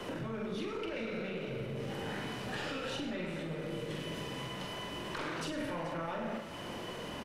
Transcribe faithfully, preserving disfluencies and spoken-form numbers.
Well, you gave me. She made me. It's your fault, God.